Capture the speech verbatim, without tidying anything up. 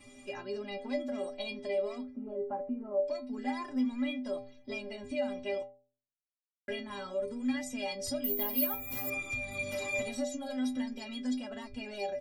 Que ha habido un encuentro entre Vox y el Partido Popular. De momento, la intención que el Lorena Orduna sea en solitario, pero eso es uno de los planteamientos que habrá que ver